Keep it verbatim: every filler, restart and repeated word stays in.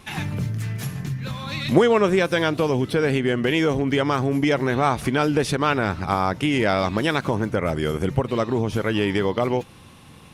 Muy buenos días tengan todos ustedes y bienvenidos un día más, un viernes más, final de semana, aquí a las mañanas con Gente Radio. Desde el Puerto de la Cruz, José Reyes y Diego Calvo.